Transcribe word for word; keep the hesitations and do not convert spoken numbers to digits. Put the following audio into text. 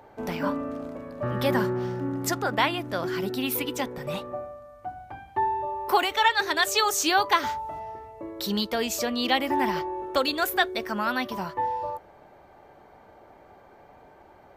だよ。けどちょっとダイエットを張り切りすぎちゃったね。これからの話をしようか。君と一緒にいられるなら鳥の巣だって構わないけど、